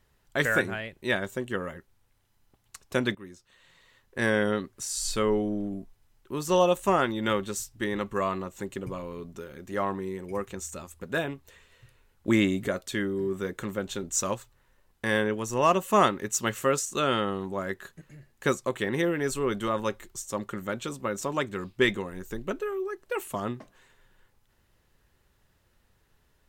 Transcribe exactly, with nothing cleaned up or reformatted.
I Fahrenheit. think. Yeah, I think you're right. ten degrees. Um, so it was a lot of fun, you know, just being abroad, not thinking about the, the army and work and stuff. But then we got to the convention itself, and it was a lot of fun. It's my first, uh, like, because, okay, and here in Israel we do have, like, some conventions, but it's not like they're big or anything, but they're, like, they're fun.